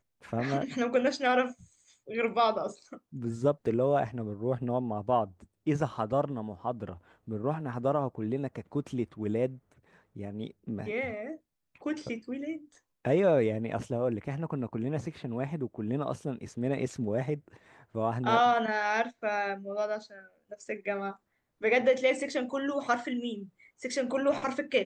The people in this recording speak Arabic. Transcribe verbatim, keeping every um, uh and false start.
فاهمة؟ احنا ما كناش نعرف غير بعض اصلا. بالظبط، اللي هو احنا بنروح نقعد مع بعض. اذا حضرنا محاضرة بنروح نحضرها كلنا ككتلة ولاد. يعني ما ياه، كتلة ولاد. ايوه، يعني اصل هقول لك احنا كنا كلنا سيكشن واحد وكلنا اصلا اسمنا اسم واحد. فاحنا اه انا عارفة الموضوع ده عشان نفس الجامعة. بجد تلاقي السكشن كله حرف الميم، السكشن كله حرف الكاف.